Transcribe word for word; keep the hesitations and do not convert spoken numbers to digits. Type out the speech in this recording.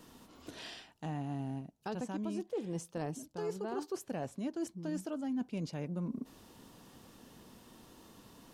E, Ale czasami, taki pozytywny stres, to prawda? jest po prostu stres, nie? To jest, to jest rodzaj napięcia, jakby